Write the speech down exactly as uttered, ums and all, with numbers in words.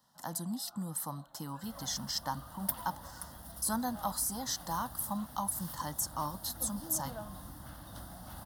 also nicht nur vom theoretischen Standpunkt ab, sondern auch sehr stark vom Aufenthaltsort zum Zeitpunkt.